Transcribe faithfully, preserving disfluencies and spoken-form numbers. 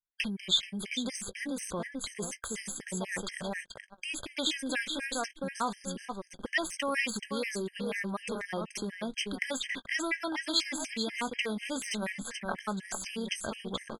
Because everyone wishes to be out of their history on the streets of the world.